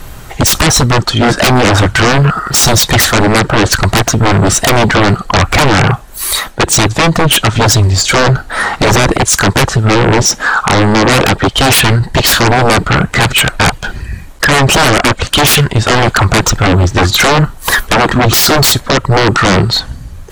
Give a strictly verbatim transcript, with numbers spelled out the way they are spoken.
It's possible to use any other drone, since Pix four D Mapper is compatible with any drone or camera, but the advantage of using this drone is that it's compatible with our mobile application Pix four D Mapper Capture app. Currently our application is only compatible with this drone, but it will soon support more drones.